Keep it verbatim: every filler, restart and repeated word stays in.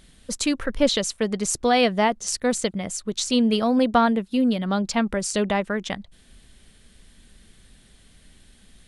was too propitious for the display of that discursiveness which seemed the only bond of union among tempers so divergent.